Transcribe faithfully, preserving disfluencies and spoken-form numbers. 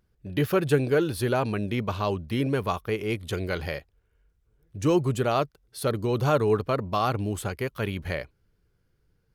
Differ جنگل ضلع منڈی بہاؤالدین میں واقع ایک جنگل ہے جو گجرات سرگودھا روڈ پر بار موسیٰ کے قریب ہے۔